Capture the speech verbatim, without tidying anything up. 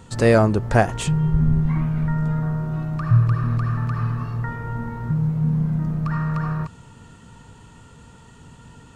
Stay on the patch.